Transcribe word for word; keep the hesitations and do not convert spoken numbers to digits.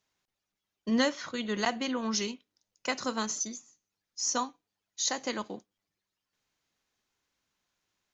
neuf rue de l'Abbé Longer, quatre-vingt-six, cent, Châtellerault